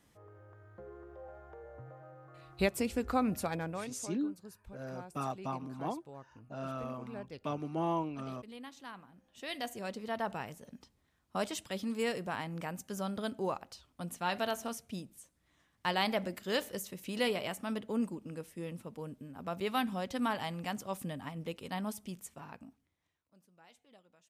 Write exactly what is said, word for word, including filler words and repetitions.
Herzlich willkommen zu einer neuen Folge unseres Podcasts äh, Pflege im Kreis Borken. Ich bin Ulla Decker. Und ich bin Lena Schlamann. Schön, dass Sie heute wieder dabei sind. Heute sprechen wir über einen ganz besonderen Ort, und zwar über das Hospiz. Allein der Begriff ist für viele ja erstmal mit unguten Gefühlen verbunden, aber wir wollen heute mal einen ganz offenen Einblick in ein Hospiz wagen. Und zum Beispiel darüber sprechen,